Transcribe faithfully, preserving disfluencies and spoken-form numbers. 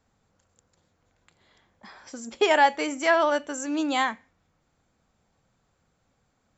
сбер а ты сделал это за меня